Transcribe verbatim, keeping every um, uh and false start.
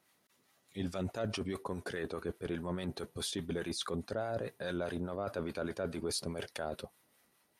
Il vantaggio più concreto che per il momento è possibile riscontrare è la rinnovata vitalità di questo mercato.